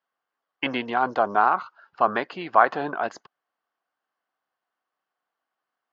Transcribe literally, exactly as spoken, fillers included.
In den Jahren danach war Mackie weiterhin als